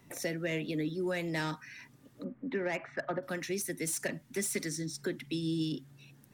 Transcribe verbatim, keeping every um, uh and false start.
said, where, you know, U N uh, directs other countries that this this citizens could be